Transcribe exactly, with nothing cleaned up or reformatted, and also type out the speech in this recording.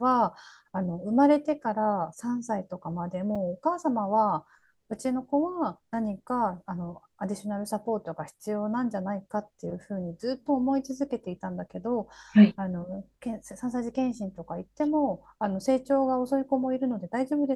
は、あの、生まれてからさんさいとかまでも、お母様は、うちの子は何かあのアディショナルサポートが必要なんじゃないかっていうふうにずっと思い続けていたんだけど、はい。あのけさんさい児検診とか行ってもあの成長が遅い子もいるので大丈夫で